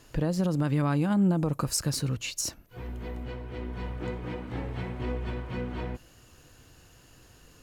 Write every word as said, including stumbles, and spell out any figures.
Prez rozmawiała Joanna Borkowska-Surucic.